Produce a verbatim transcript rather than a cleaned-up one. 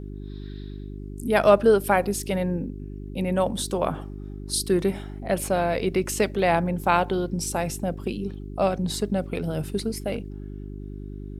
Jeg oplevede faktisk en, en enorm stor støtte. Altså et eksempel er, at min far døde den sekstende april, og den syttende april havde jeg fødselsdag.